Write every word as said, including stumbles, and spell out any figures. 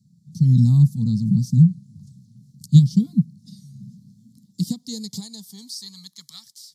Pray Love oder sowas, ne? Ja, schön. Ich habe dir eine kleine Filmszene mitgebracht.